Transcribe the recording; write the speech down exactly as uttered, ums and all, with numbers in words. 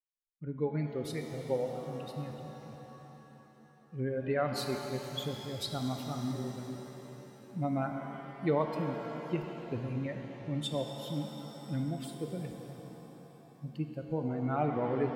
Och det går inte att sitta bak under snedtaket. Röd i ansiktet försöker jag stamma fram orden. Mamma, jag har tänkt jättelänge på en sak som jag måste berätta. Hon tittar på mig med allvar och lite